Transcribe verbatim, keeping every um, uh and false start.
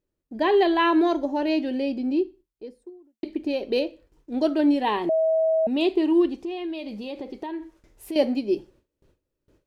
Galle laamorgo horejo leydi ndi e suudu députéɓe goddonirani meteruji temere jeetati tan serdiɗi